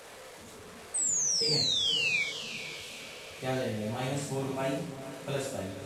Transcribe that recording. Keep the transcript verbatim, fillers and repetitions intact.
ठीक है, क्या जाएगा minus four pi plus pi.